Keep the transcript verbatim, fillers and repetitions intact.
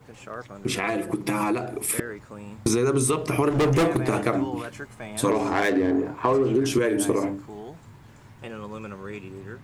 مش عارف كنت هعلق زي ده بالظبط. حوار الباب ده كنت هكمل بصراحه عادي يعني، حاول ما تشغلش بالي بصراحه.